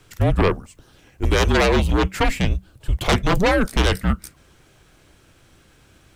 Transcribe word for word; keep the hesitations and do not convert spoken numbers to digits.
screwdrivers. And that allows the electrician to tighten a wire connector